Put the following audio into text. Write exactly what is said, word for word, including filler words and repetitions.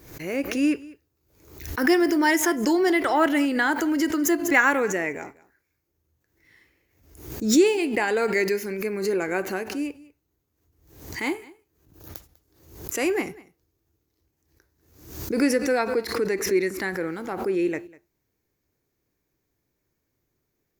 है कि अगर मैं तुम्हारे साथ दो मिनट और रही ना तो मुझे तुमसे प्यार हो जाएगा। ये एक डायलॉग है जो सुन के मुझे लगा था कि हैं सही में, बिकॉज जब तक आप कुछ खुद एक्सपीरियंस ना करो ना तो आपको यही लगता है।